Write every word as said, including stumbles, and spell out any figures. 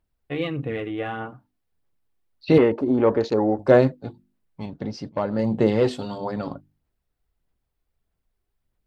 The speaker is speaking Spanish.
bien, debería, Sí, es que- y lo que se busca es eh, principalmente eso, ¿no? Bueno,